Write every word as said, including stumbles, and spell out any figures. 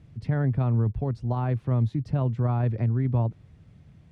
Tarancon reports live from Sutel Drive and Ribault.